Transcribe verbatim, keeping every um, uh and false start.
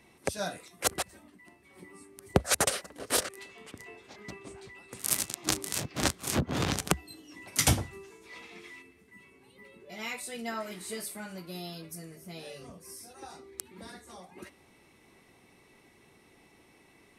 Shut it. And actually, no, it's just from the games and the things. Shut up. Back off.